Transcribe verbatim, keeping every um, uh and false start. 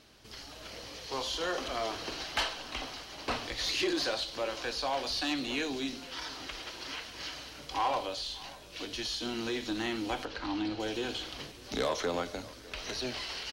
Well, sir, uh, excuse us, but if it's all the same to you, we, all of us, would just soon leave the name Leprechaun the way it is. You all feel like that? Yes, sir.